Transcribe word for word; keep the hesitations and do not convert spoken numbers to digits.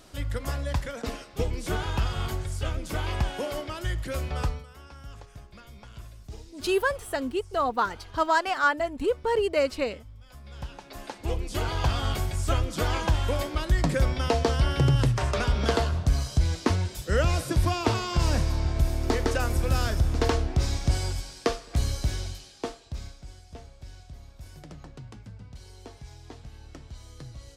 Little my little જીવંત સંગીતનો અવાજ હવાને આનંદથી ભરી દે છે.